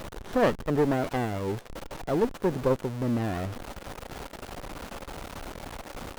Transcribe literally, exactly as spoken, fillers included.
tucked under my eyes. I looked for the Gulf of Manaar.